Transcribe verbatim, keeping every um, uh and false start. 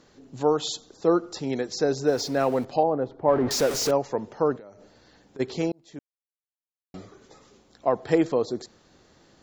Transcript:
verse thirteen, it says this, "Now when Paul and his party set sail from Perga, they came to, or Paphos,